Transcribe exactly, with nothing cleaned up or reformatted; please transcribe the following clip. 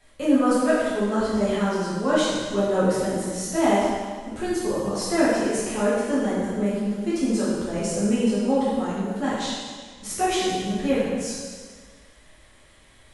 In the most reputable latter-day houses of worship, where no expense is spared, the principle of austerity is carried to the length of making the fittings of the place a means of mortifying the flesh, especially in appearance.